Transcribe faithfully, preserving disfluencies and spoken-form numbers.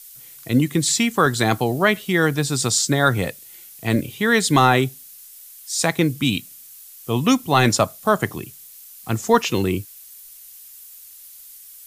And you can see, for example, right here, this is a snare hit. And here is my second beat. The loop lines up perfectly. Unfortunately,